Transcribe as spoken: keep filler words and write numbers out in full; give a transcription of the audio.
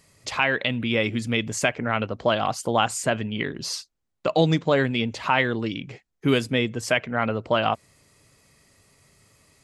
entire N B A who's made the second round of the playoffs the last seven years. The only player in the entire league who has made the second round of the playoffs